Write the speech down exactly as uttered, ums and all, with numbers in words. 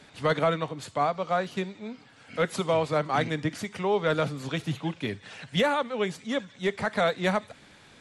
Ich war gerade noch im Spa-Bereich hinten. Ötze war auf seinem eigenen Dixie-Klo. Wir lassen es richtig gut gehen. Wir haben übrigens, ihr, ihr Kacker, ihr habt